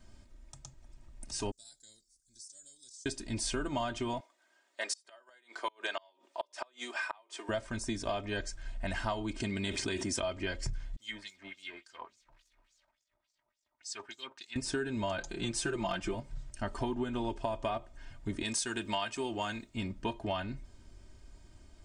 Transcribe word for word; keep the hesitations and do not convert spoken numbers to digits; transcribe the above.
So we'll back out, and to start out, let's just insert a module and start writing code, and I'll, I'll tell you how to reference these objects and how we can manipulate these objects using V B A code. So if we go up to insert and mod, insert a module, our code window will pop up. We've inserted module one in book one.